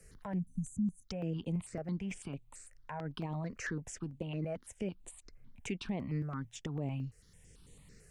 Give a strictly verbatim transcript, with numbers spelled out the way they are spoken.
On Christmas Day in seventy-six, our gallant troops with bayonets fixed to Trenton marched away.